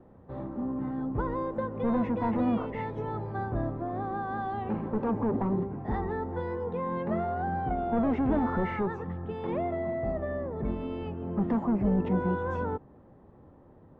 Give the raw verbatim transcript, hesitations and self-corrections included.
无论是发生任何事情，我都会帮你。无论是任何事情，我都会与你站在一起。